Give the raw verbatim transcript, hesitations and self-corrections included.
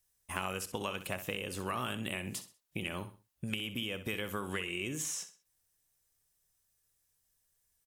how this beloved cafe is run, and, you know, maybe a bit of a raise.